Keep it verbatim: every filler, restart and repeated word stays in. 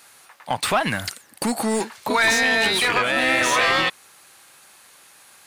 Antoine ? Coucou. Coucou. Ouais, je suis revenu. Ouais.